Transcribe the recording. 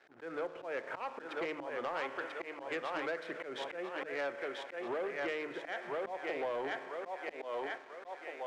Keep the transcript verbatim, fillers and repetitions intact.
Then they'll play a conference game on the ninth against New Mexico State. They have road games at Buffalo.